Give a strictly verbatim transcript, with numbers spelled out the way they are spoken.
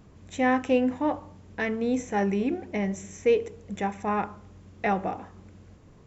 Chia Keng Hock Aini Salim and Syed Jaafar Albar